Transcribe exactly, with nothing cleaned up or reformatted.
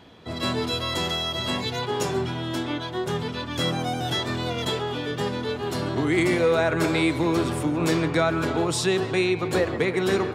Well, Adam and Eve was a fool in the garden. The boy said, babe, I better beg a little